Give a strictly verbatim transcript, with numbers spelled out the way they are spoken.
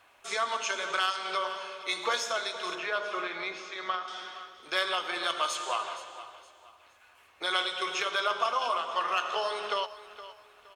Stiamo celebrando in questa liturgia solennissima della veglia pasquale, nella liturgia della parola, col racconto